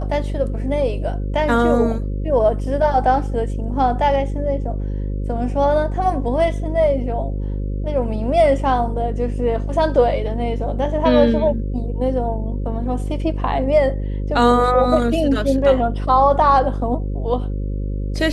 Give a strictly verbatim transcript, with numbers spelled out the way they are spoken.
但去的不是那一个。但是据我、嗯、据我知道当时的情况，大概是那种怎么说呢？他们不会是那种那种明面上的就是互相怼的那种，但是他们是会比那种、嗯、怎么说 C P 牌面，就比如说会定制那种超大的横幅。